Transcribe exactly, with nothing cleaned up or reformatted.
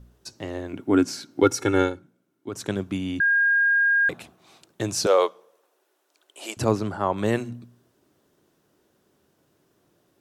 and what it's what's gonna what's gonna be like. And so he tells him how men